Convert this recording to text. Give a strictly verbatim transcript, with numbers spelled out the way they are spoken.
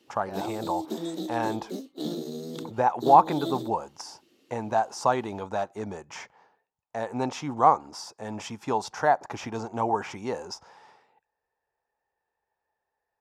trying to handle. And that walk into the woods and that sighting of that image, and then she runs and she feels trapped because she doesn't know where she is.